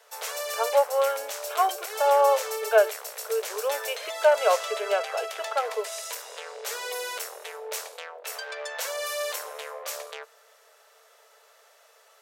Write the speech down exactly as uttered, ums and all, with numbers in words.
방법은 처음부터 그러니까 그 누룽지 식감이 없이 그냥 걸쭉한 그